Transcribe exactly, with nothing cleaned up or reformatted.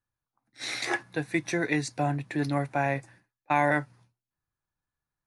The feature is bounded to the north by Power